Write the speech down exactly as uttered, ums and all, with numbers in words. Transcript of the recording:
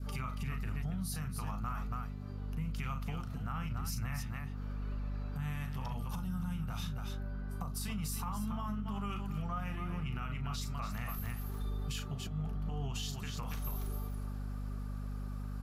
気が切れてる。コンセントがない。電気が通ってないんですね。えーと、あ、お金がないんだ。さあ、ついにさんまんドルもらえるようになりましたね。よし、ここも通してと。